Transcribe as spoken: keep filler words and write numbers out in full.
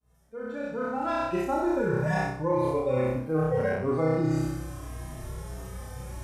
They're just, they're not, it's not that they're that gross, but like, they're, there's like these